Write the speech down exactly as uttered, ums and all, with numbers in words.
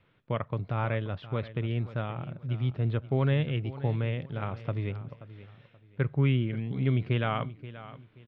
può raccontare la sua esperienza di vita in Giappone e di come la sta vivendo. Per cui io, Michela,